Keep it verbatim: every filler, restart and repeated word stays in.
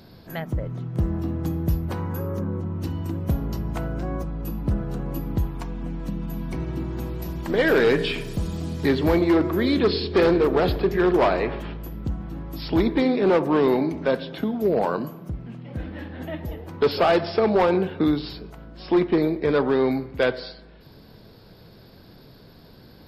message. Marriage is when you agree to spend the rest of your life sleeping in a room that's too warm beside someone who's sleeping in a room that's